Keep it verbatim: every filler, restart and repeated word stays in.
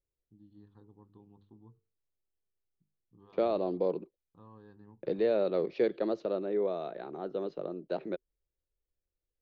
دي حاجة برضو مطلوبة. ب- فعلا برضه. اه يعني اللي ممكن. هي لو شركة مثلا، أيوة يعني عايزة مثلا تحمل